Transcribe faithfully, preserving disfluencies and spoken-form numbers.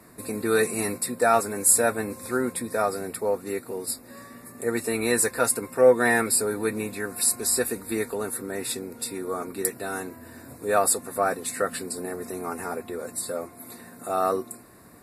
We can do it in two thousand seven through two thousand twelve vehicles. Everything is a custom program, so we would need your specific vehicle information to um, get it done. We also provide instructions and everything on how to do it. So. Uh,